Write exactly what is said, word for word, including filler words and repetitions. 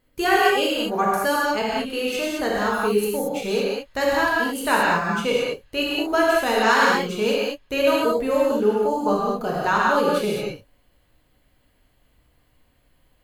ત્યારે એક WhatsApp application તથા ફેસબુક છે તથા ઇન્સ્ટાગ્રામ છે તે ખૂબ જ ફેલાયેલ છે, તેનો ઉપયોગ લોકો બહુ કરતા હોય છે.